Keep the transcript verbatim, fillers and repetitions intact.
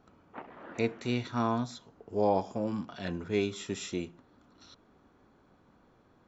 Etude House Woh Hup and Hei Sushi